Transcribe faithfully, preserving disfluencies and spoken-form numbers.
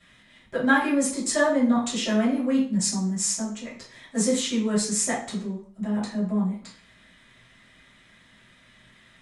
But Maggie was determined not to show any weakness on this subject, as if she were susceptible about her bonnet.